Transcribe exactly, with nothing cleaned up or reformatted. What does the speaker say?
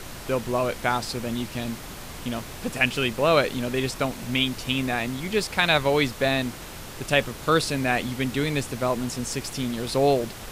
they'll blow it faster than you can, you know, potentially blow it. You know, they just don't maintain that. And you just kind of have always been the type of person that you've been doing this development since sixteen years old.